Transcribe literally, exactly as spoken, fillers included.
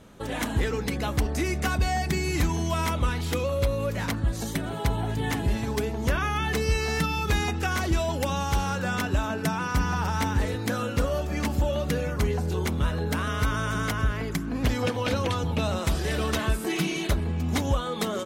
Veronica Futika, baby, you are my shoulder. You and Yali, Omeka, yo, la la la. And I'll love you for the rest of my life. Niwe moyo wanga, Lero na